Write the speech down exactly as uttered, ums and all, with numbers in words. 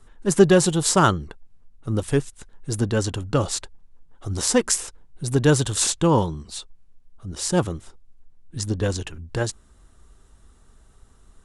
is the desert of sand, and the fifth is the desert of dust, and the sixth is the desert of stones, and the seventh is the desert of des-